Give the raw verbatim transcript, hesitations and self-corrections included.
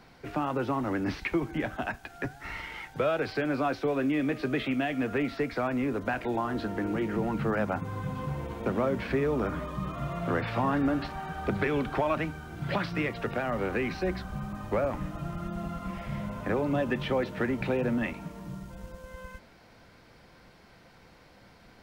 Father's honour in the schoolyard. But as soon as I saw the new Mitsubishi Magna V six, I knew the battle lines had been redrawn forever. The road feel, the, the refinement, the build quality, plus the extra power of a V six, well, it all made the choice pretty clear to me.